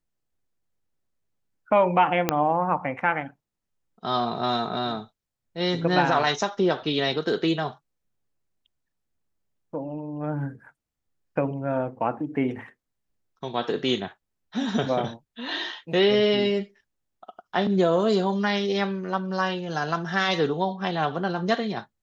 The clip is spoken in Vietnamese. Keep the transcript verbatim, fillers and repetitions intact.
Không, bạn em nó học ngành khác anh ạ. ờ ờ ờ Thế Cấp nên dạo ba này sắp thi học kỳ này có tự tin không? cũng ờ, không ờ, quá tự tin. Không quá tự tin à? Vâng, thiếu gì. Thế anh nhớ thì hôm nay em năm nay là năm hai rồi đúng không, hay là vẫn là năm nhất đấy nhỉ?